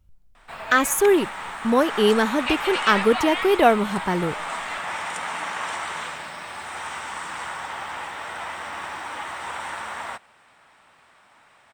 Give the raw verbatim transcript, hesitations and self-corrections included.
আচৰিত! মই এই মাহত দেখোন আগতীয়াকৈয়ে দৰমহা পালোঁ!